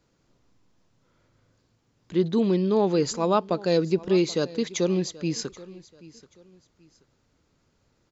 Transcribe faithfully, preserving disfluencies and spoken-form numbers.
придумай новые слова пока я в депрессию а ты в черный список